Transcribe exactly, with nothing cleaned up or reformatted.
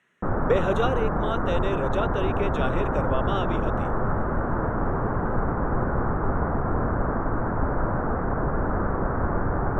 બે હજાર એકમાં તેને રજા તરીકે જાહેર કરવામાં આવી હતી.